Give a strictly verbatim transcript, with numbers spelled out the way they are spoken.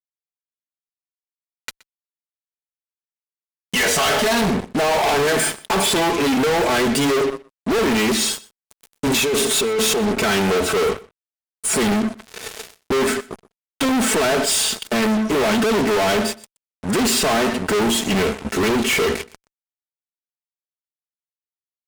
Yes, I can. Now, I have absolutely no idea what it is. It's just uh, some kind of uh, thing with two flats, and if I get it right, this side goes in a drill chuck.